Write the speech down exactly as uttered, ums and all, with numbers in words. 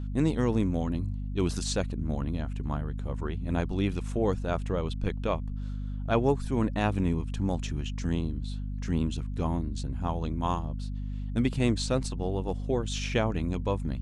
In the early morning, it was the second morning after my recovery, and I believe the fourth after I was picked up, I woke through an avenue of tumultuous dreams, dreams of guns and howling mobs, and became sensible of a horse shouting above me.